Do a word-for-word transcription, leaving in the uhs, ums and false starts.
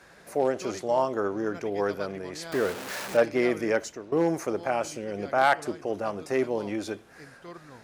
four inches longer rear door than the Spirit. That gave the extra room for the passenger in the back to pull down the table and use it